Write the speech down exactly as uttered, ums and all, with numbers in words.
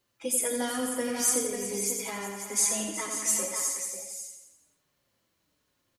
This allows both cylinders to have the same axis.